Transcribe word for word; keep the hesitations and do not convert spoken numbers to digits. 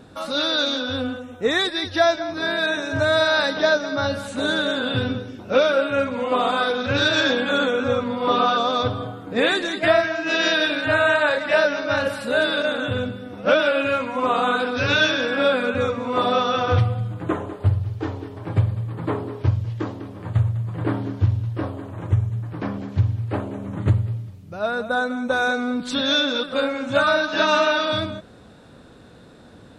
Hiç kendine gelmezsin, ölüm var, ölüm var. Hiç kendine gelmezsin, ölüm var, ölüm var. Bedenden çıkınca can,